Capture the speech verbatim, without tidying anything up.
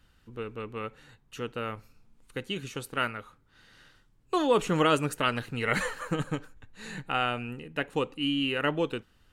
Б-б-б. Что-то... В каких еще странах? Ну, в общем, в разных странах мира. Так вот, и работает